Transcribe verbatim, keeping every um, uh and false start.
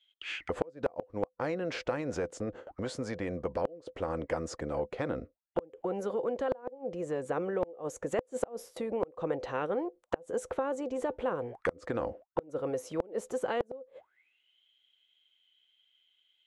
Bevor Sie da auch nur einen Stein setzen, müssen Sie den Bebauungsplan ganz genau kennen. Und unsere Unterlagen, diese Sammlung aus Gesetzesauszügen und Kommentaren, das ist quasi dieser Plan. Ganz genau. Unsere Mission ist es also,